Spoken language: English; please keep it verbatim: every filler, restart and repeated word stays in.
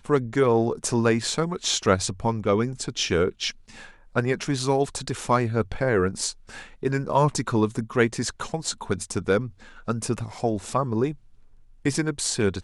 for a girl to lay so much stress upon going to church, and yet resolve to defy her parents in an article of the greatest consequence to them and to the whole family, is an absurdity.